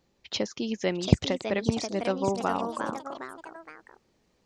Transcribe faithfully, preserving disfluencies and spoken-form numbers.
V českých zemích před první světovou válkou.